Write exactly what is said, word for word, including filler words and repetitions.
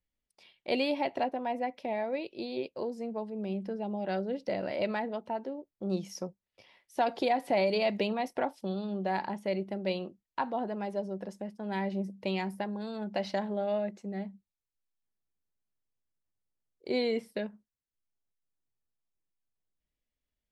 Ele retrata mais a Carrie e os envolvimentos amorosos dela. É mais voltado nisso. Só que a série é bem mais profunda. A série também aborda mais as outras personagens. Tem a Samantha, a Charlotte, né? Isso.